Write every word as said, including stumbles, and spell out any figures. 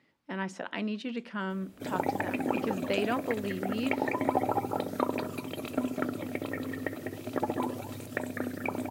And I said, I need you to come talk to them because they don't believe